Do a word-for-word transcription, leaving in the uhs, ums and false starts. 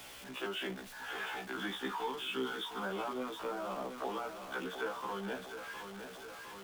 δικαιοσύνη. Δυστυχώς στην Ελλάδα στα πολλά τελευταία χρόνια